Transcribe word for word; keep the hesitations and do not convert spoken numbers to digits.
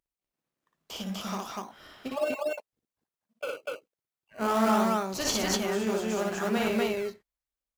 挺好，因为啊，之前之前就是有学妹妹